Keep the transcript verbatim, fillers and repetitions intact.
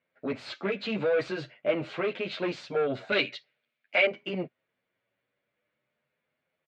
with screechy voices and freakishly small feet, and in